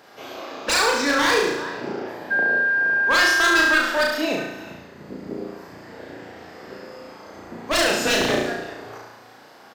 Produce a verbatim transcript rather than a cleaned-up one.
That was your right. Where's Thunderbird fourteen? Wait a second.